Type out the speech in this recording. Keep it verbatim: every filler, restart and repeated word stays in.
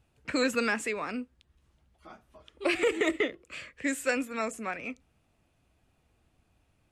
Who is the messy one? God, fuck. Who sends the most money?